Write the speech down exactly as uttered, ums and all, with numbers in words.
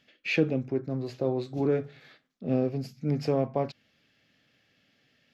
siedem płyt nam zostało z góry, więc niecała paczka.